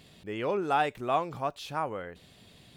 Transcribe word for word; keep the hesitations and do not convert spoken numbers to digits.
They all like long hot showers.